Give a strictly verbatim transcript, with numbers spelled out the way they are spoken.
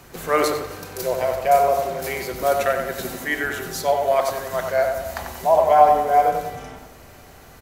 Frozen. We don't have cattle up to their knees in mud trying to get to the feeders or the salt blocks, anything like that. A lot of value added.